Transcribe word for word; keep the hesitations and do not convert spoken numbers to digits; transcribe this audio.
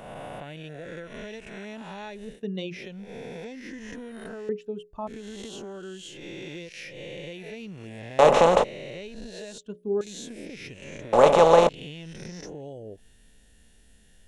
finding their credit ran high with the nation, ventured to encourage those popular disorders which they vainly had. They possessed authority sufficient to regulate and control.